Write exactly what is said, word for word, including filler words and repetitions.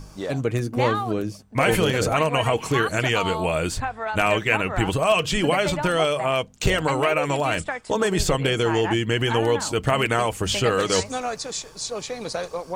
Yeah. And, but his glove now, was... My feeling is I don't know how clear any of it was. Now, again, people say, oh, gee, why isn't there a, a camera right on the line? Well, maybe someday there will be. Maybe in the world... Probably now, for sure. No, no, it's so, so Seamus. I,